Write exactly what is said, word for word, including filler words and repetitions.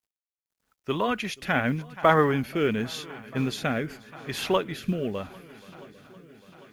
The largest town, Barrow-in-Furness, in the south, is slightly smaller.